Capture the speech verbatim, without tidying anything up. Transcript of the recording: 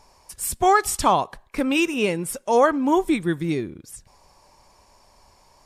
sports talk, comedians, or movie reviews.